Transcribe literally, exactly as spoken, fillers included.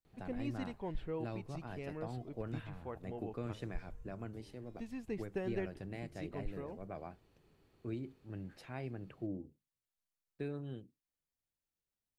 We can easily control P G cameras with Digifort Mobile Control ใช่ไหมครับแล้วมันไม่ใช่ว่าแบบเว็บเดียวเราจะแน่ใจได้เลยว่าแบบว่าอุ๊ยมันใช่มันถูกซึ่ง